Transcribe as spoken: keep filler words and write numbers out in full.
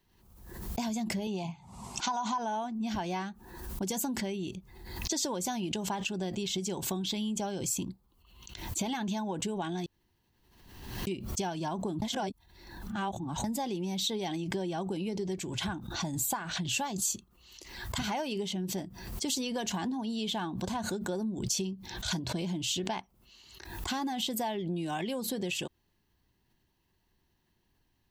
哎，好像可以耶。Hello Hello， 你好呀，我叫宋可以，这是我向宇宙发出的第十九封声音交友信。前两天我追完了剧叫《摇滚》，但是阿红啊，在里面饰演了一个摇滚乐队的主唱，很飒很帅气。他还有一个身份，就是一个传统意义上不太合格的母亲，很颓很失败。他呢是在女儿六岁的时候